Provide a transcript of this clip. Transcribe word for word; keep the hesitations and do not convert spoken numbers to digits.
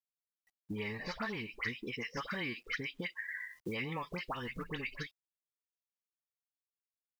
Il y a une centrale électrique, et cette centrale électrique est alimentée par des poteaux électriques.